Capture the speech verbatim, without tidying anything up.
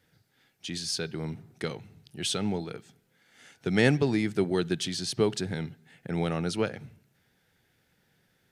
Jesus said to him, "Go, your son will live." The man believed the word that Jesus spoke to him and went on his way.